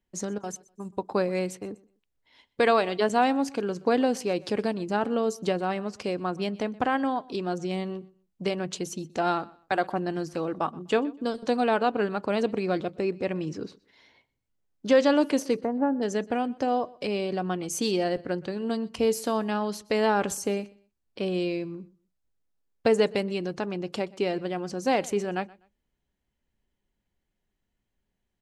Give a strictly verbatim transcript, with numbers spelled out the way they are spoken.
Eso lo haces un poco de veces. Pero bueno, ya sabemos que los vuelos sí hay que organizarlos, ya sabemos que más bien temprano y más bien de nochecita para cuando nos devolvamos. Yo no tengo la verdad problema con eso porque igual ya pedí permisos. Yo ya lo que estoy pensando es de pronto eh, la amanecida, de pronto en, en qué zona hospedarse, eh, pues dependiendo también de qué actividades vayamos a hacer. Si son ac-